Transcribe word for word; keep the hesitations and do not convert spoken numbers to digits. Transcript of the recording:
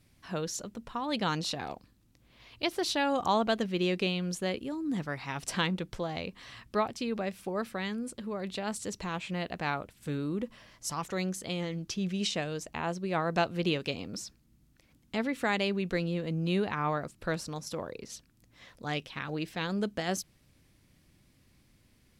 host of The Polygon Show. It's a show all about the video games that you'll never have time to play, brought to you by four friends who are just as passionate about food, soft drinks, and T V shows as we are about video games. Every Friday, we bring you a new hour of personal stories, like how we found the best